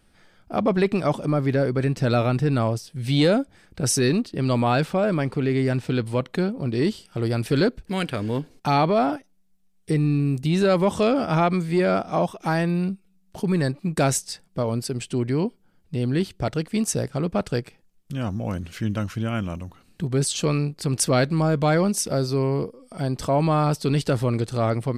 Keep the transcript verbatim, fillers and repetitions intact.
aber blicken auch immer wieder über den Tellerrand hinaus. Wir, das sind im Normalfall mein Kollege Jan-Philipp Wodke und ich. Hallo Jan-Philipp. Moin Tammo. Aber in dieser Woche haben wir auch einen prominenten Gast bei uns im Studio, nämlich Patrick Wienzek. Hallo Patrick. Ja, moin. Vielen Dank für die Einladung. Du bist schon zum zweiten Mal bei uns, also ein Trauma hast du nicht davon getragen vom